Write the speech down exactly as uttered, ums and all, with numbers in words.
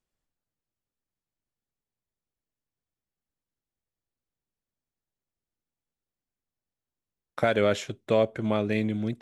Cara, eu acho top uma lane muito